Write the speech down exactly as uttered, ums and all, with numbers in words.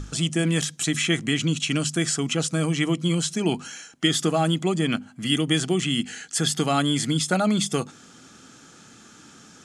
téměř při všech běžných činnostech současného životního stylu, pěstování plodin, výrobě zboží, cestování z místa na místo.